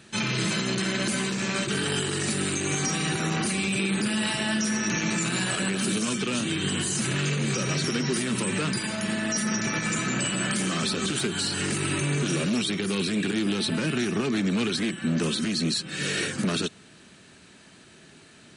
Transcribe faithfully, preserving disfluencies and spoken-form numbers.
Questa è un'altra tarasca nem podien faltar. Massachusetts. La música dels increïbles Berry, Robin i Morris Gibb, dels Bee Gees. Massachusetts.